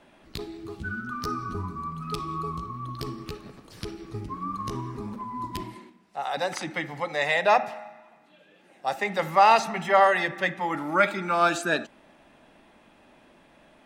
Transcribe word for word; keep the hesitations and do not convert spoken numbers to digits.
I don't see people putting their hand up. I think the vast majority of people would recognise that